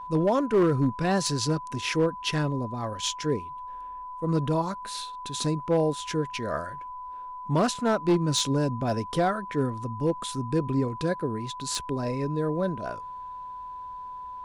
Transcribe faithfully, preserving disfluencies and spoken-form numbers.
The wanderer who passes up the short channel of our street, from the docks to Saint Paul's churchyard, must not be misled by the character of the books the bibliothecaries display in their window.